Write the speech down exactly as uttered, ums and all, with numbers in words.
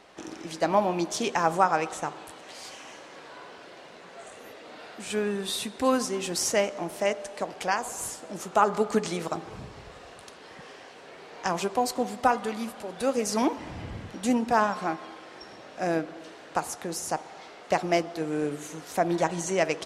évidemment mon métier a à voir avec ça. Je suppose et je sais en fait qu'en classe, on vous parle beaucoup de livres. Alors je pense qu'on vous parle de livres pour deux raisons. D'une part, euh, parce que ça permet de vous familiariser avec